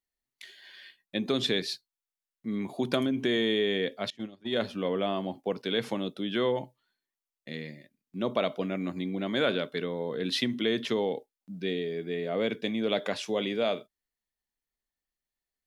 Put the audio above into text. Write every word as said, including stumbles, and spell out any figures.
Entonces, justamente hace unos días lo hablábamos por teléfono tú y yo, eh, no para ponernos ninguna medalla, pero el simple hecho de, de haber tenido la casualidad